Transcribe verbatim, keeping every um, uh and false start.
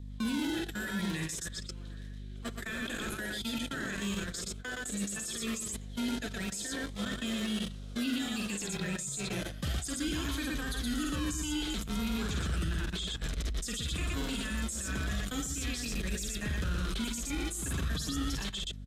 You are an expert. We're proud to offer a huge variety of accessories and accessories you, the racer, want and need. We know because we race too. So we offer the parts we want to see if we were talking much. So check out what we have in stock, come see our race with that and experience the personal touch